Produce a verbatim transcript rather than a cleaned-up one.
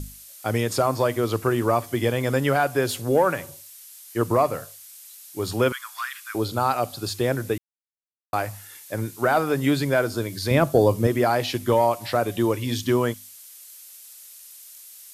I mean, it sounds like it was a pretty rough beginning. And then you had this warning. Your brother was living a life that was not up to the standard that you by. And rather than using that as an example of maybe I should go out and try to do what he's doing,